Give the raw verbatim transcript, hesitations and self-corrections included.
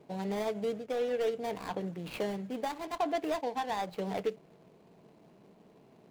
Kung ano, nag-deteriorate na ang akong vision. Di ba, nakabati ako ka radyo, nga